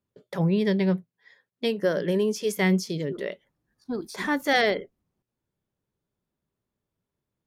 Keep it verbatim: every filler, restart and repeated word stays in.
统一的那个那个零零七三七对不对？它在